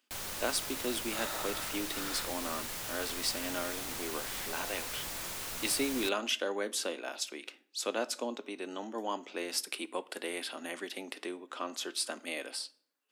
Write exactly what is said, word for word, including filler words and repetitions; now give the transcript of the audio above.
That's because we had quite a few things going on, or as we say in Ireland, we were flat out. You see, we launched our website last week, so that's going to be the number one place to keep up to date on everything to do with concerts that made us.